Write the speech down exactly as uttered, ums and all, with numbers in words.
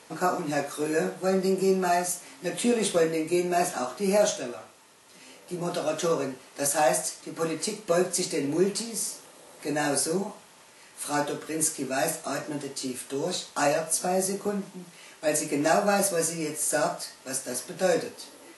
Und Herr Kröhe wollen den Genmais, natürlich wollen den Genmais auch die Hersteller. Die Moderatorin, das heißt, die Politik beugt sich den Multis, genau so. Frau Dobrinski-Weiß atmete tief durch, eiert zwei Sekunden, weil sie genau weiß, was sie jetzt sagt, was das bedeutet.